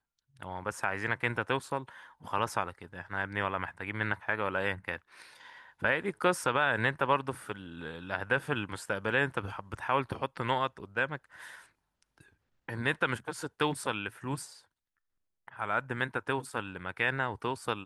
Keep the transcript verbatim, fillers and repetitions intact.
هو بس عايزينك انت توصل وخلاص، على كده احنا يا ابني ولا محتاجين منك حاجة ولا ايا كان. فهي دي القصة بقى، ان انت برضو في ال- الاهداف المستقبلية انت بتح- بتحاول تحط نقط قدامك، ان انت مش قصة توصل لفلوس على قد ما انت توصل لمكانة وتوصل